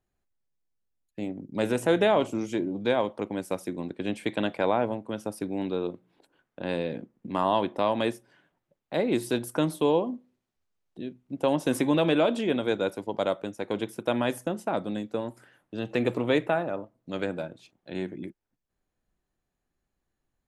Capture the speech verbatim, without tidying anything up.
Sim, mas esse é o ideal, o je- o ideal para começar a segunda, que a gente fica naquela, ah, vamos começar a segunda é, mal e tal, mas é isso, você descansou, e- então assim, segunda é o melhor dia, na verdade, se eu for parar pra pensar, que é o dia que você tá mais descansado, né? Então a gente tem que aproveitar ela, na verdade. E,